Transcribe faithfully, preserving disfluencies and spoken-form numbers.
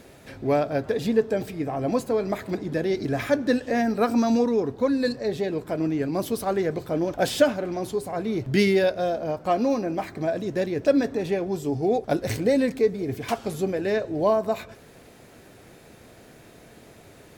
وتأجيل التنفيذ على مستوى المحكمة الإدارية إلى حد الآن رغم مرور كل الآجال القانونية المنصوص عليها بالقانون. الشهر المنصوص عليه بقانون المحكمة الإدارية تم تجاوزه. الإخلال الكبير في حق الزملاء واضح.